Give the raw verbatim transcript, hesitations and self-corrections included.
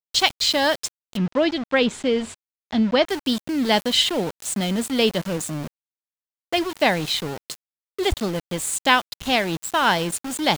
check shirt, embroidered braces, and weather-beaten leather shorts known as lederhosen. They were very short. Little of his stout, hairy thighs was left